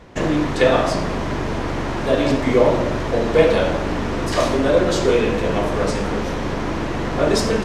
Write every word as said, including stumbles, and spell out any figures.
Tell us that is beyond or better than something that an Australian can offer us in Britain. Now this